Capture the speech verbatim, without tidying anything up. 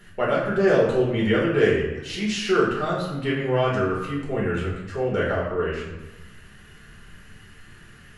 Why, Doctor Dale told me the other day that she's sure Tom's been giving Roger a few pointers on control deck operation.